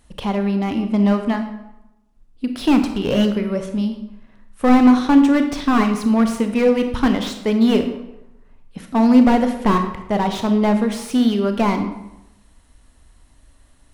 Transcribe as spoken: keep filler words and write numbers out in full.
Ekaterina Ivanovna, you can't be angry with me, for I am a hundred times more severely punished than you, if only by the fact that I shall never see you again.